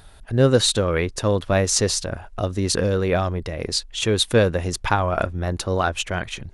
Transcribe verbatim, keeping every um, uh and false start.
Another story told by his sister of these early army days shows further his power of mental abstraction.